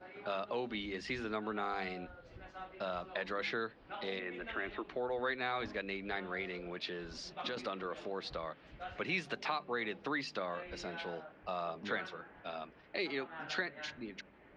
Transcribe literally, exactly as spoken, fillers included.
Uh, Obi is he's the number nine uh, edge rusher in the transfer portal right now. He's got an eighty-nine rating, which is just under a four star. But he's the top rated three star essential um, transfer. Um, hey, you know, tra- tra-